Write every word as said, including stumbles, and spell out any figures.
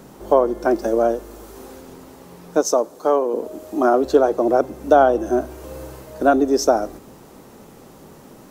พ่อที่ตั้งใจไว้ถ้าสอบเข้ามหาวิทยาลัยของรัฐได้นะฮะคณะนิติศาสตร์